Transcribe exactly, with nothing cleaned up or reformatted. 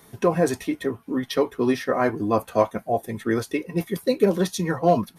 Don't hesitate to reach out to Alicia or I. We love talking all things real estate. And if you're thinking of listing your home,